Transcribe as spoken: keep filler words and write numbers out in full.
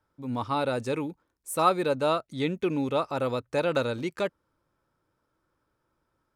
ಮಹಾರಾಜರು ಸಾವಿರದ ಎಂಟುನೂರ ಅರವತ್ತೆರಡರಲ್ಲಿ ಕಟ್